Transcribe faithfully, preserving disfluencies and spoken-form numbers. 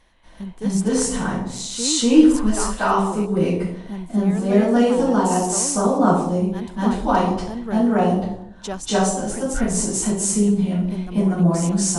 And this, and this time she whisked off the wig, and there lay the lad so lovely and white and red, just as the princess had seen him in the morning sun.